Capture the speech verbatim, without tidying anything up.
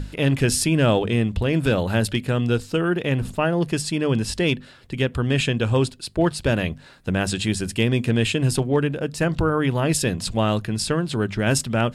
And Casino in Plainville has become the third and final casino in the state to get permission to host sports betting. The Massachusetts Gaming Commission has awarded a temporary license while concerns are addressed about